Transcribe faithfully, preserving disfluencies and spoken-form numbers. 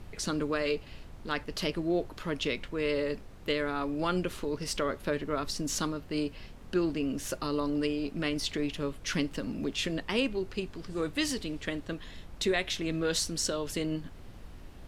underway, like the Take a Walk project, where there are wonderful historic photographs in some of the buildings along the main street of Trentham, which enable people who are visiting Trentham to actually immerse themselves in